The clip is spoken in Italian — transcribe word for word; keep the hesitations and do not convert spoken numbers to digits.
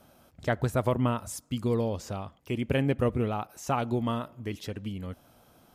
che ha questa forma spigolosa che riprende proprio la sagoma del cervino.